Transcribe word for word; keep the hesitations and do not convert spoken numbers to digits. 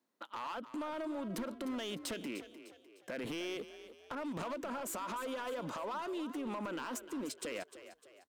आत्मानम् उद्धर्तुं न इच्छति तर्हि अहं भवतः साहाय्याय भवामि इति मम नास्ति निश्चय।